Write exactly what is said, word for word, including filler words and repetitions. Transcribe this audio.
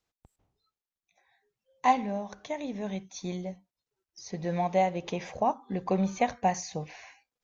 Alors qu'arriverait-il? se demandait avec effroi le commissaire Passauf.